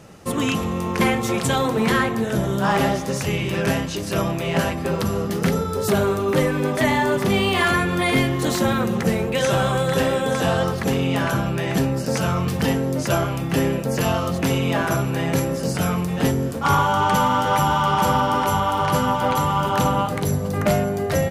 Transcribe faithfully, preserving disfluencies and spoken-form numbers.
Week, and she told me I could. I asked to see her and she told me I could. Something tells me I'm into something good. Something tells me I'm into something. Something tells me I'm into something. Ah.